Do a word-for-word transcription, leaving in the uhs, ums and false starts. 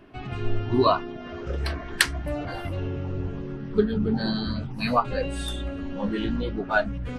Dua. Bener-bener mewah guys. Mobil ini bukan